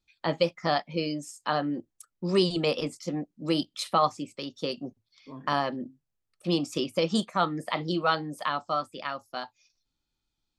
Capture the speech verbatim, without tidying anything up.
a vicar whose um, remit is to reach Farsi-speaking um, community. So he comes and he runs our Farsi Alpha.